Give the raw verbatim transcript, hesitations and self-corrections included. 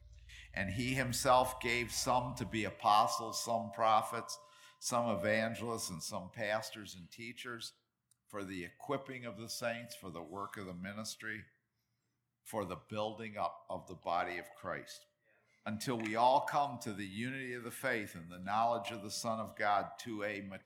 And he himself gave some to be apostles, some prophets, some evangelists, and some pastors and teachers for the equipping of the saints, for the work of the ministry, for the building up of the body of Christ, until we all come to the unity of the faith and the knowledge of the Son of God, to a